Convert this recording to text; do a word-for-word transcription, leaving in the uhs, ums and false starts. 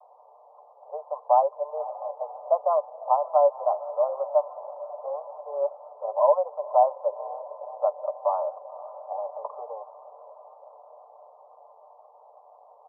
Here's some bartenders, and check out Time Fire if you're not familiar with them. In here, they have all the different sizes that you need to construct a fire, uh, including